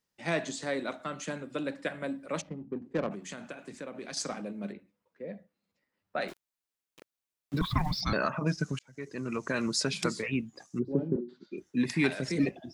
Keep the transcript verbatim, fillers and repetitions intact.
هاجس هاي الارقام مشان تظلك تعمل رشنج بالثيرابي مشان تعطي ثيرابي اسرع للمريض. اوكي طيب دكتور بس حضرتك مش حكيت انه لو كان المستشفى بعيد اللي فيه الفاسيلتيز